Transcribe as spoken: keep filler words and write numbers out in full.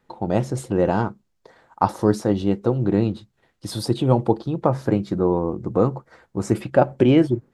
começa a acelerar, a força G é tão grande que se você tiver um pouquinho para frente do, do banco, você fica preso